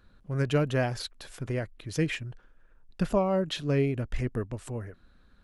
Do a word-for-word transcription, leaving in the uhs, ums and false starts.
When the judge asked for the accusation, Defarge laid a paper before him.